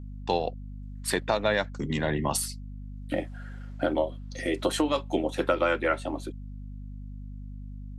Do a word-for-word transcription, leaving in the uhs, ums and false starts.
と世田谷区になります。えあの、えーと、小学校も世田谷でいらっしゃいます。